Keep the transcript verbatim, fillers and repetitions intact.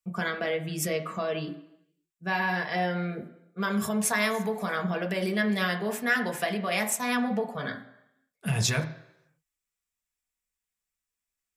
میکنم برای ویزای کاری و من میخوام سعیمو بکنم. حالا برلینم نگفت نگفت ولی باید سعیمو بکنم. عجب.